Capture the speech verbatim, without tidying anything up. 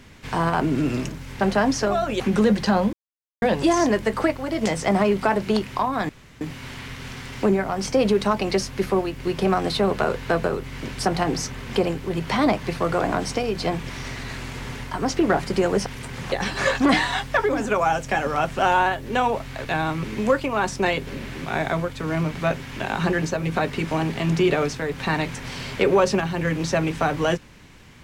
Um, sometimes, so... Well, yeah. Glib tongue. Yeah, and the, the quick-wittedness and how you've got to be on when you're on stage. You were talking just before we, we came on the show about, about sometimes getting really panicked before going on stage, and that must be rough to deal with. Yeah. Every once in a while it's kind of rough. Uh, no, um, working last night, I, I worked a room of about uh, one hundred seventy-five people, and indeed I was very panicked. It wasn't one hundred seventy-five lesbians.